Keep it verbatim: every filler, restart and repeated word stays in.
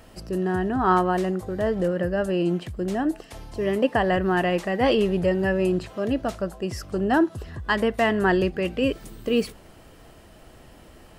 వేస్తున్నాను. ఆవాలను కూడా దూరగా వేయించుకుందాం. చూడండి కలర్ మారాయి కదా, ఈ విధంగా వేయించుకొని పక్కకు తీసుకుందాం. అదే ప్యాన్ మళ్ళీ పెట్టి త్రీ